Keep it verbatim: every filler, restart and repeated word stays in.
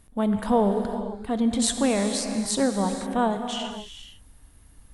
When cold, cut into squares and serve like fudge.